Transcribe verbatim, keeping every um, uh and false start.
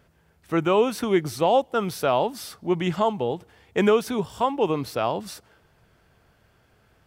For those who exalt themselves will be humbled, and those who humble themselves